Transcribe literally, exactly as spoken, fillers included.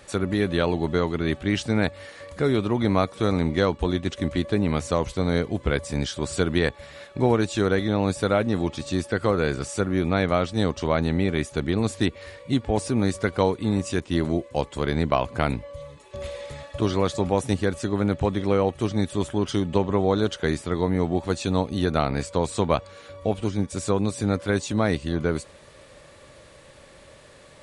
Srbije, dijalogu Beograda i Prištine, kao i o drugim aktuelnim geopolitičkim pitanjima, saopšteno je u predsjedništvu Srbije. Govoreći o regionalnoj saradnji, Vučić je istakao da je za Srbiju najvažnije očuvanje mira i stabilnosti i posebno istakao inicijativu Otvoreni Balkan. Tužilaštvo Bosne i Hercegovine podiglo je optužnicu u slučaju Dobrovoljačka, istragom je obuhvaćeno jedanaest osoba. Optužnica se odnosi na treći maj hiljadu devetsto